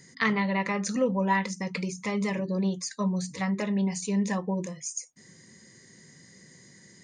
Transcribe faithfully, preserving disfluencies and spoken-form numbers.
En agregats globulars de cristalls arrodonits o mostrant terminacions agudes.